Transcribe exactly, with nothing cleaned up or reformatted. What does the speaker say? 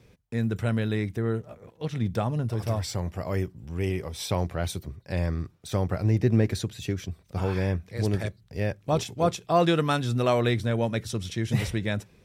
in the Premier League. They were utterly dominant, I oh, thought. They were so impre- I really I was so impressed with them. Um, so impressed. And he didn't make a substitution the whole game. One of the, yeah. Watch, watch. All the other managers in the lower leagues now won't make a substitution this weekend.